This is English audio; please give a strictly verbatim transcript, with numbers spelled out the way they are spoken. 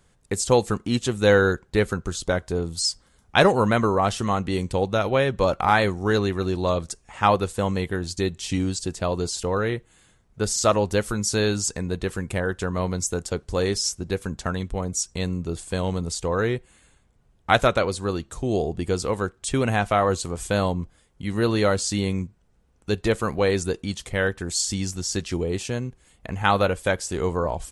it's told from each of their different perspectives. I don't remember Rashomon being told that way, but I really, really loved how the filmmakers did choose to tell this story. The subtle differences and the different character moments that took place, the different turning points in the film and the story. I thought that was really cool because over two and a half hours of a film, you really are seeing the different ways that each character sees the situation and how that affects the overall